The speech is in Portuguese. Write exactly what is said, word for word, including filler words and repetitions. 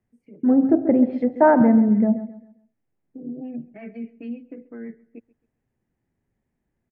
Muito triste, sabe, amiga? Sim, é difícil porque